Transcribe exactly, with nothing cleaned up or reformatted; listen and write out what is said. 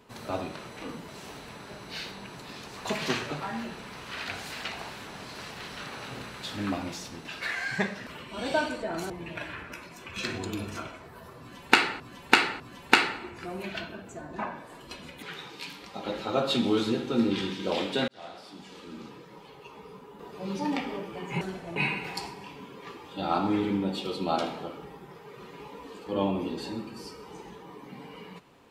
나도 있다. 응. 커피 줄까? 아니. 저는 망했습니다. 말해다 주지 않았는데. 혹시 모르는데. 너무 가깝지 않아? 아까 다 같이 모여서 했던 얘기가 언짢지 않았으면 좋겠는데. 언짢을 때까지 그냥 아무 이름이나 지어서 말할 걸. 돌아오는 길에 생각했어.